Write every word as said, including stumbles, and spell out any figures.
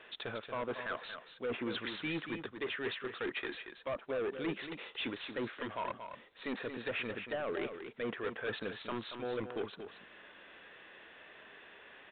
to her father's house, where she was received with the bitterest reproaches, but where at least she was safe from harm, since her possession of a dowry made her a person of some small importance.